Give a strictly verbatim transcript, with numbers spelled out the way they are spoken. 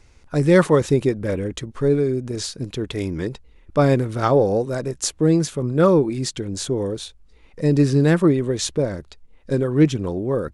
I therefore think it better to prelude this entertainment by an avowal that it springs from no Eastern source, and is in every respect an original work.